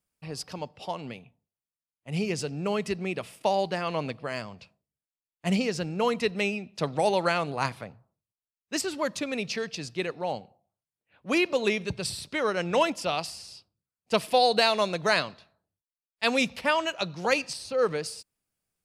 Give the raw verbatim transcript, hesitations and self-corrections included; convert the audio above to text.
has come upon me, and he has anointed me to fall down on the ground, and he has anointed me to roll around laughing. This is where too many churches get it wrong. We believe that the Spirit anoints us to fall down on the ground, and we count it a great service